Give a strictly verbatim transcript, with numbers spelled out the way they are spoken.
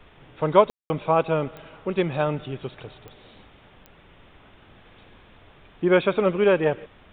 von Gott, unserem Vater und dem Herrn Jesus Christus. Liebe Schwestern und Brüder, der